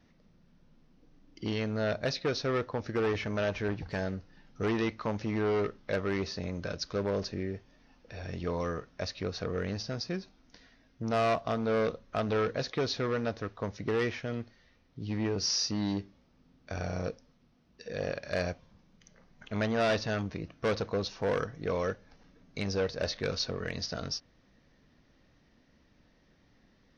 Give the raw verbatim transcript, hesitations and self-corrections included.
In uh, S Q L Server Configuration Manager, you can really configure everything that's global to uh, your S Q L Server instances. Now, under under S Q L Server Network Configuration, you will see uh, a, a menu item with protocols for your insert S Q L Server instance.